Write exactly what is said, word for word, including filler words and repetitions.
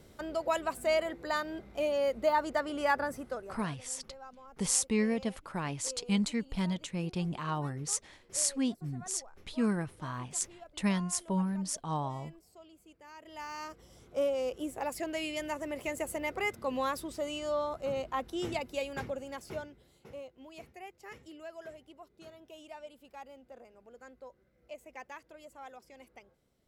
¿Cuál va a ser el plan eh, de habitabilidad transitoria? Christ, the Spirit of Christ interpenetrating ours, sweetens, purifies, transforms all. La eh, instalación de viviendas de emergencia Cenepred, como ha sucedido eh, aquí, y aquí hay una coordinación eh, muy estrecha, y luego los equipos tienen que ir a verificar en terreno. Por lo tanto, ese catastro y esa evaluación están.